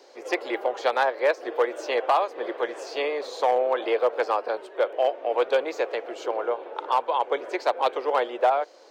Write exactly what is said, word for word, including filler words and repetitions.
politique, les fonctionnaires restent, les politiciens passent, mais les politiciens sont les représentants du peuple. On, on va donner cette impulsion-là. En, en politique, ça prend toujours un leader.